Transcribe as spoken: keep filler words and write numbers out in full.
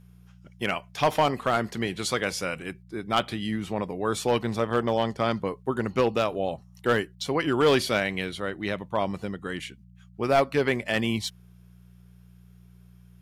you know, tough on crime to me. Just like I said, it, it not to use one of the worst slogans I've heard in a long time, but we're going to build that wall. Great. So what you're really saying is, right, we have a problem with immigration without giving any